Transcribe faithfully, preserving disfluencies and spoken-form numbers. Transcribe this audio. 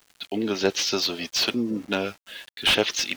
umgesetzte sowie zündende Geschäftsidee